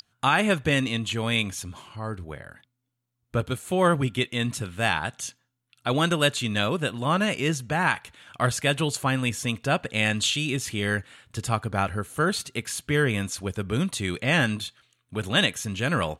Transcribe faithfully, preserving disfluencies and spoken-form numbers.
I have been enjoying some hardware. But before we get into that, I wanted to let you know that Lana is back. Our schedules finally synced up, and she is here to talk about her first experience with Ubuntu and with Linux in general.